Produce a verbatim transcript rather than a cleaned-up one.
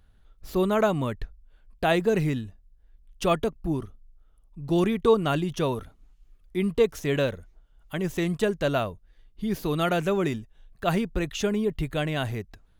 सोनाडा मठ, tiger hill, Chatakpur, गोरीटो नालीचौर, intake shader आणि सेंचल तलाव ही सोनाडाजवळील काही प्रेक्षणीय ठिकाणे आहेत.